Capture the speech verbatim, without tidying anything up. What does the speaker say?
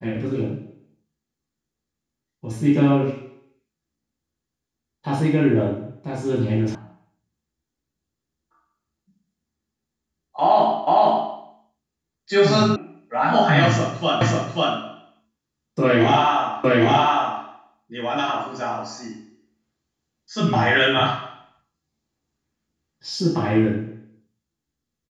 哎，不是人，我是一个，他是一个人，但是你还没有猜。哦哦，就是嗯然后还要嗯，省份省份，对哇对，哇，你玩的好复杂好细，是白嗯，人吗？是白人，